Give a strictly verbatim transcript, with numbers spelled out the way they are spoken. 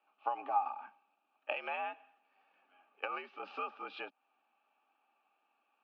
from God. Amen? At least the sister should.